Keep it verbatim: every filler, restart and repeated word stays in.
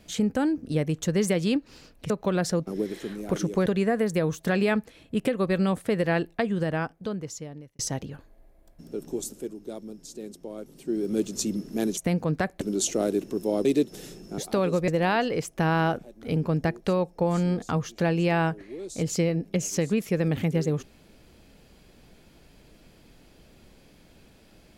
Washington y ha dicho desde allí que con las autoridades, por supuesto, autoridades de Australia y que el gobierno federal ayudará donde sea necesario. Está en contacto. Esto, el gobierno federal está en contacto con Australia, el, el servicio de emergencias de Australia.